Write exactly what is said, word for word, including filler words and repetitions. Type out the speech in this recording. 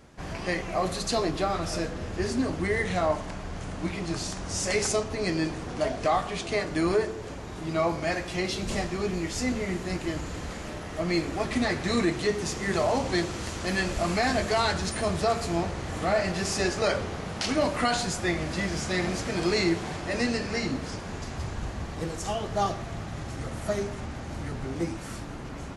Hey, I was just telling John, I said, isn't it weird how we can just say something and then, like, doctors can't do it, you know, medication can't do it, and you're sitting here and you're thinking, I mean, what can I do to get this ear to open? And then a man of God just comes up to him, right, and just says, look, we're going to crush this thing in Jesus' name, and it's going to leave, and then it leaves. And it's all about your faith, your belief.